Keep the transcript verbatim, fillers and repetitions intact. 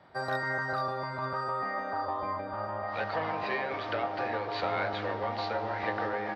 The cornfields dot the hillsides where once there were hickory